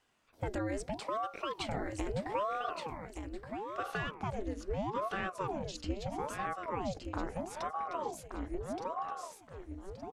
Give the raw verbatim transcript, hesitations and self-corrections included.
that there is between the preacher and the creator, and the creator, the fact that it is made of finished, teaches us how great our instabilities are.